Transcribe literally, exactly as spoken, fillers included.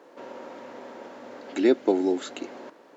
глеб павловский